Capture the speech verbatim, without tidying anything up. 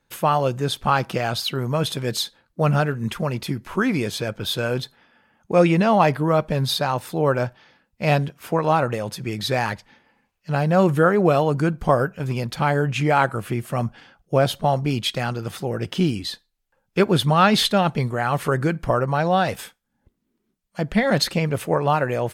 followed this podcast through most of its one hundred twenty-two previous episodes, well, you know I grew up in South Florida, and Fort Lauderdale to be exact, and I know very well a good part of the entire geography from West Palm Beach down to the Florida Keys. It was my stomping ground for a good part of my life. My parents came to Fort Lauderdale